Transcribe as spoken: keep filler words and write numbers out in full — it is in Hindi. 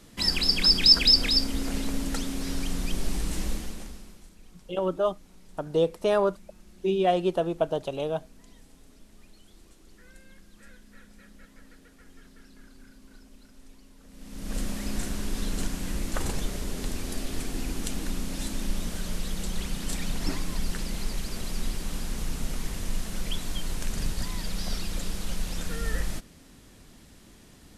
ये वो तो अब देखते हैं, वो तो भी आएगी तभी पता चलेगा।